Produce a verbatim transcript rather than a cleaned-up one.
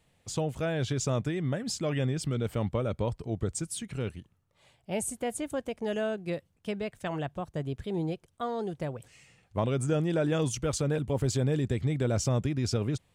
Son frère chez Santé, même si l'organisme ne ferme pas la porte aux petites sucreries. Incitatif aux technologues, Québec ferme la porte à des prix uniques en Outaouais. Vendredi dernier, l'Alliance du personnel professionnel et technique de la santé des services